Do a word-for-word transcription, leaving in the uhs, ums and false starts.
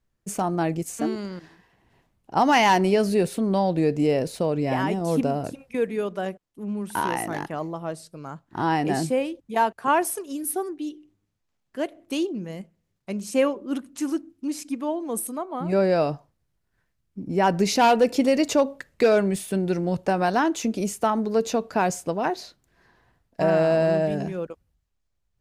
insanlar gitsin. Hmm. Ama yani yazıyorsun ne oluyor diye sor Ya yani kim orada. kim görüyor da umursuyor Aynen. sanki Allah aşkına. E Aynen. şey ya Kars'ın insanı bir garip değil mi? Hani şey o ırkçılıkmış gibi olmasın ama. Yo yo. Ya dışarıdakileri çok görmüşsündür muhtemelen. Çünkü İstanbul'da çok Karslı var. Ha, onu Ee, bilmiyorum.